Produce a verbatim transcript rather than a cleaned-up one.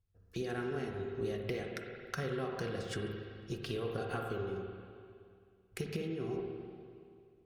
pyerangwen wiye adek ka ilokke lacuc i Kioga Avenue ki kenyo